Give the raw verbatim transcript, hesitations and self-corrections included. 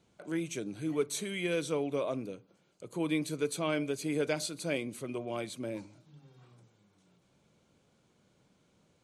region who were two years old or under, according to the time that he had ascertained from the wise men.